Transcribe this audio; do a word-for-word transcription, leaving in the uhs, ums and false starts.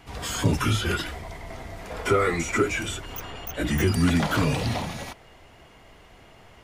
Focus it. Time stretches, and you get really calm.